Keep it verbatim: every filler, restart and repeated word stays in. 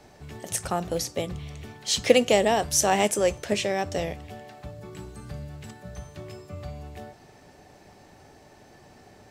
That's compost bin. She couldn't get up, so I had to like push her up there.